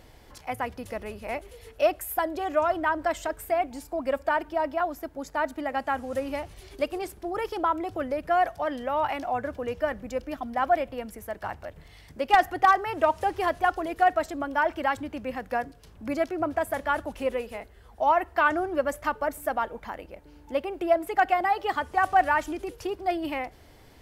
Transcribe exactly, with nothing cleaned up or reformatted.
SIT कर रही है। एक संजय रॉय नाम का शख्स है जिसको गिरफ्तार किया गया, उससे पूछताछ भी लगातार हो रही है। लेकिन इस पूरे के मामले को लेकर और लॉ एंड ऑर्डर को लेकर बीजेपी हमलावर है टीएमसी सरकार पर। देखिए, अस्पताल में डॉक्टर की हत्या को लेकर पश्चिम बंगाल की राजनीति बेहद गर्म। बीजेपी ममता सरकार को घेर रही है और कानून व्यवस्था पर सवाल उठा रही है। लेकिन टीएमसी का कहना है कि हत्या पर राजनीति ठीक नहीं है।